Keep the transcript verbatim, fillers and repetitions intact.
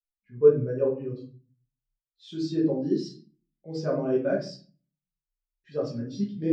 tu le vois d'une manière ou d'une autre. Ceci étant dit, concernant l'IMAX, putain, c'est magnifique, mais